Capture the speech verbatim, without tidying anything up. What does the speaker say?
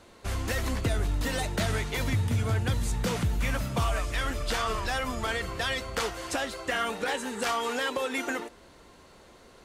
Legendary, just like Eric, M V P, run up the scope. Get a ball like Aaron Jones, let him run it down his throat. Touchdown, glasses on, Lambo leaping the